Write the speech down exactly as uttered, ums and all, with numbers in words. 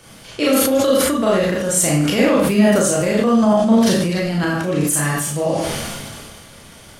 И во спортот фудбалерката Семке обвинета за вербално малтретирање на полицаец во